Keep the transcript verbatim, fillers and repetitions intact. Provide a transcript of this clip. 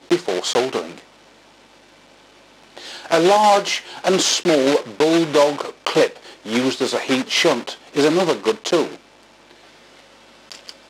before soldering. A large and small bulldog clip used as a heat shunt is another good tool.